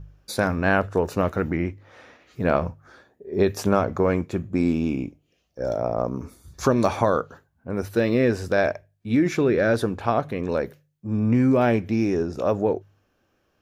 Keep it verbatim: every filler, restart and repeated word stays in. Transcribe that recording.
sound natural. It's not going to be, you know, it's not going to be um, from the heart. And the thing is that usually as I'm talking, like new ideas of what